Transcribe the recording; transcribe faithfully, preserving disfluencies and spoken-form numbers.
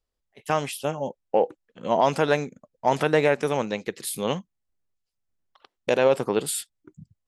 E tamam işte o, o o Antalya'dan Antalya'ya geldikleri zaman denk getirsin onu. Beraber takılırız.